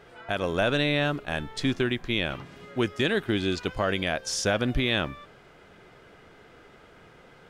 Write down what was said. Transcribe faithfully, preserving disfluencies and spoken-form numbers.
at eleven A M and two thirty P M, with dinner cruises departing at seven P M